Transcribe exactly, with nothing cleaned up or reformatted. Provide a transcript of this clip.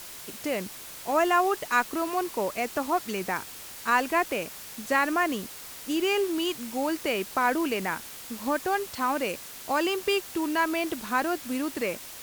ᱢᱤᱫᱴᱟᱝ ᱚᱞᱼᱟᱣᱩᱴ ᱟᱠᱨᱚᱢᱚᱱ ᱠᱚ ᱮᱛᱚᱦᱚᱵ ᱞᱮᱫᱟ, ᱟᱞᱜᱟᱛᱮ ᱡᱟᱨᱢᱟᱱᱤ ᱤᱨᱟᱹᱞ ᱢᱤᱫ ᱜᱳᱞ ᱛᱮᱭ ᱯᱟᱹᱰᱩ ᱞᱮᱱᱟ, ᱜᱷᱚᱴᱚᱱ ᱴᱷᱟᱶ ᱨᱮ ᱚᱞᱤᱢᱯᱤᱠ ᱴᱩᱨᱱᱟᱢᱮᱱᱴ ᱵᱷᱟᱨᱚᱛ ᱵᱤᱨᱩᱫᱽ ᱨᱮ